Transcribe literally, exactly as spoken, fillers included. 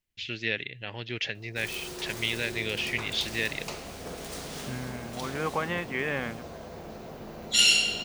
世界里，然后就沉浸在沉迷在那个虚拟世界里了。嗯，我觉得关键节点